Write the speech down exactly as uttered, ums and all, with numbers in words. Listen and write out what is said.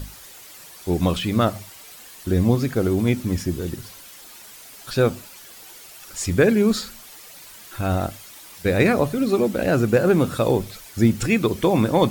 או מרשימה למוזיקה לאומית מסיבליוס. עכשיו, סיבליוס, הבעיה, או אפילו זו לא בעיה, זה בעיה במרכאות. זה הטריד אותו מאוד,